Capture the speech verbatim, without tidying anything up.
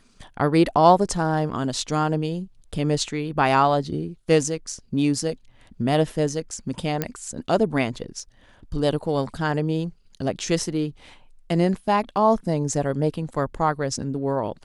I read all the time on astronomy, chemistry, biology, physics, music, metaphysics, mechanics, and other branches, political economy, electricity, and in fact, all things that are making for progress in the world.